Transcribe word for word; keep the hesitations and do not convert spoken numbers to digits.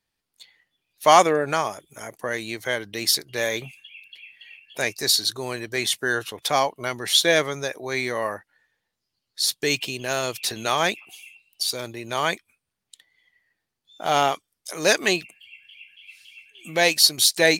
Father or not, I pray you've had a decent day. I think this is going to be spiritual talk number seven that we are speaking of tonight, Sunday night. Uh, let me make some statements